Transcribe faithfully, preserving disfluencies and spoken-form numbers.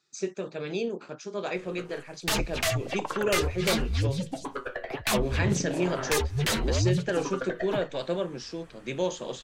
ستة وتمانين وكانت شوطة ضعيفة جدًا الحارس مسكها بسهولة، دي الكورة الوحيدة اللي اتشاطت، أو هنسميها اتشاطت، بس أنت لو شُفت الكورة تعتبر مش شوطة، دي باصة أصلًا.